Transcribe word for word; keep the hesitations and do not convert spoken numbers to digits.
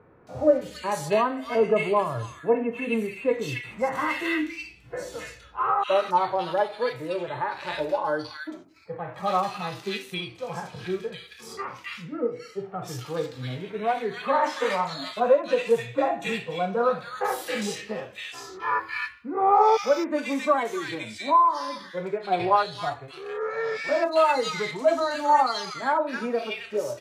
Please add one egg of lard. What are you feeding these chickens? You happy? Starting off on the right foot here with a half cup of lard. If I cut off my feet, do you still have to do this? This stuff is great, you know. You can run your tractor on it. What is it with dead people and they're infested with this? What do you think we fry these in? Lard. Let me get my lard bucket. Red large with liver and lard. Now we heat up a skillet.